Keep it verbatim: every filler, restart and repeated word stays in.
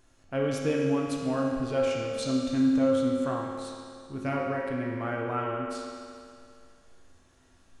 I was then once more in possession of some ten thousand francs, without reckoning my allowance.